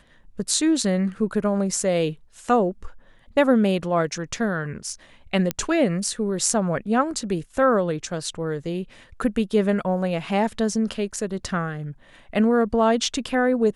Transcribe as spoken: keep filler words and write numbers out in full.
But Susan, who could only say "thope," never made large returns, and the twins, who were somewhat young to be thoroughly trustworthy, could be given only a half dozen cakes at a time, and were obliged to carry with